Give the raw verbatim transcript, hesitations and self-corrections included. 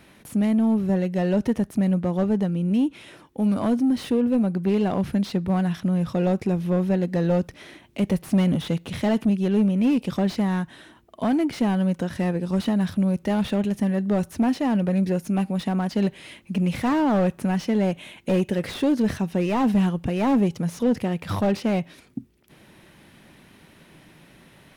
עצמנו ולגלות את עצמנו ברובד המיני, הוא מאוד משול ומקביל לאופן שבו אנחנו יכולות לבוא ולגלות את עצמנו, שכחלק מגילוי מיני, ככל שהעונג שלנו מתרחב, וככל שאנחנו יותר אפשרות לעצמנו להיות בעוצמה שלנו, בין אם זו עוצמה כמו שאמרת של גניחה, או עוצמה של אה, התרגשות וחוויה והרפיה והתמסרות, כי ככל ש...